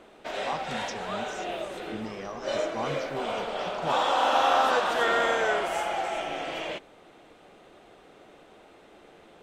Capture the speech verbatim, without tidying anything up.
Oftentimes, the nail has gone through the pickle.